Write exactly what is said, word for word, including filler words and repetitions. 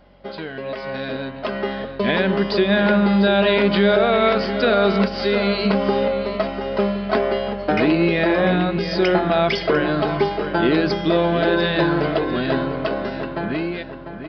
Turn his head and pretend that he just doesn't see. The answer, my friend, is blowing in the wind.